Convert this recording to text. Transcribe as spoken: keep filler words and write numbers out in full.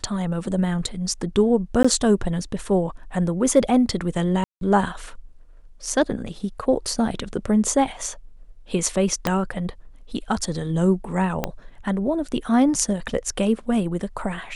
time over the mountains, the door burst open as before, and the wizard entered with a loud laugh. Suddenly he caught sight of the princess. His face darkened, he uttered a low growl, and one of the iron circlets gave way with a crash.